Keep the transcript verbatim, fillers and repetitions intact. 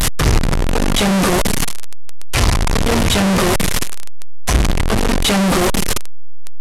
Jungle, jungle, jungle.